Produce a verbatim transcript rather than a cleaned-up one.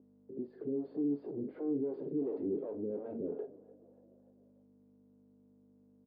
discloses the true versatility of their method.